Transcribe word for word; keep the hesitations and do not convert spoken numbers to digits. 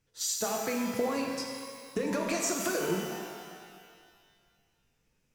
Stopping point? Then go get some food.